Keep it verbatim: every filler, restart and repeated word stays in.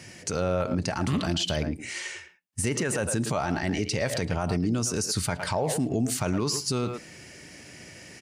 äh, mit der Antwort einsteigen. Seht ihr es als sinnvoll an, einen E T F, der gerade im Minus ist, zu verkaufen, um Verluste